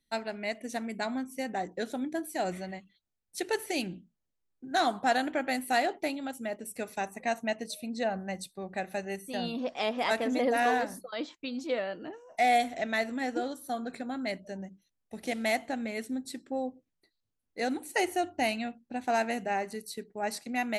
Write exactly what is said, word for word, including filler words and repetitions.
palavra meta já me dá uma ansiedade. Eu sou muito ansiosa, né? Tipo assim, não, parando pra pensar, eu tenho umas metas que eu faço, aquelas metas de fim de ano, né? Tipo, eu quero fazer esse ano. Sim, é Só que aquelas me dá. resoluções de fim de ano. É, é mais uma resolução do que uma meta, né? Porque meta mesmo, tipo, eu não sei se eu tenho, pra falar a verdade. Tipo, acho que minha